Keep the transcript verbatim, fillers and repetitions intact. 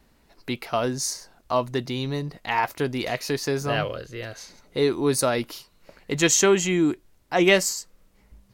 because of the demon after the exorcism. That was, yes. It was like, it just shows you, I guess,